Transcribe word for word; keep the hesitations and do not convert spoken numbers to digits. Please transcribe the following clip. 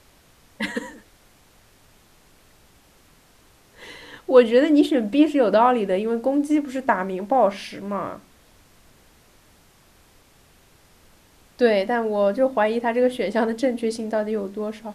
我觉得你选 B 是有道理的，因为公鸡不是打鸣不好食嘛。对，但我就怀疑它这个选项的正确性到底有多少。